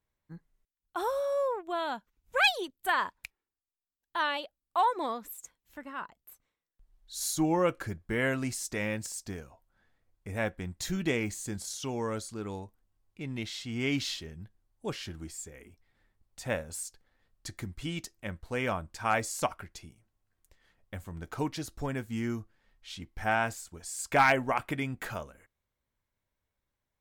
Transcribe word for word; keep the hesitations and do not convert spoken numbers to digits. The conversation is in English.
Oh, uh, right! I almost forgot. Sora could barely stand still. It had been two days since Sora's little initiation, or should we say, test, to compete and play on Ty's soccer team. And from the coach's point of view, she passed with skyrocketing color.